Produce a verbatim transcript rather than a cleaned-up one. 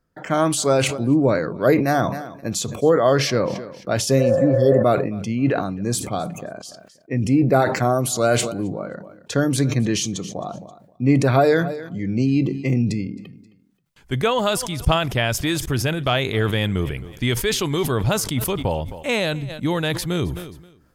com slash Blue Wire right now and support our show by saying you heard about Indeed on this podcast. Indeed.com slash Blue Wire. Terms and conditions apply. Need to hire? You need Indeed. The Go Huskies podcast is presented by Airvan Moving, the official mover of Husky football and your next move.